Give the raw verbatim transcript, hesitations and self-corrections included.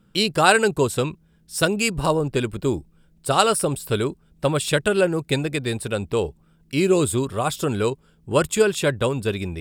ఈ కారణం కోసం సంఘీభావం తెలుపుతూ చాలా సంస్థలు తమ షట్టర్లను కిందకి దించడంతో ఈరోజు రాష్ట్రంలో వర్చువల్ షట్ డౌన్ జరిగింది.